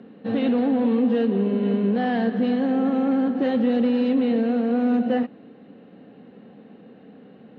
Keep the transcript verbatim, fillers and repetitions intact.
جنات تجري من